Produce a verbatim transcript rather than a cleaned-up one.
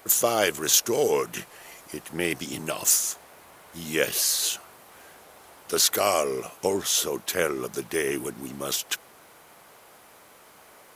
Five restored, it may be enough. Yes. The Skal also tell of the day when we must